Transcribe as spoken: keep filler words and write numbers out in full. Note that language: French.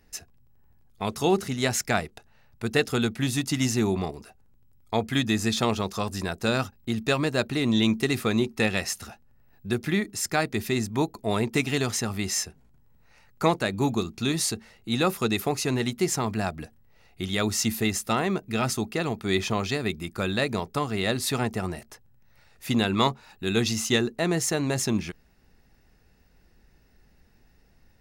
Entre autres, il y a Skype, peut-être le plus utilisé au monde. En plus des échanges entre ordinateurs, il permet d'appeler une ligne téléphonique terrestre. De plus, Skype et Facebook ont intégré leurs services. Quant à Google plus, il offre des fonctionnalités semblables. Il y a aussi FaceTime, grâce auquel on peut échanger avec des collègues en temps réel sur Internet. Finalement, le logiciel M S N Messenger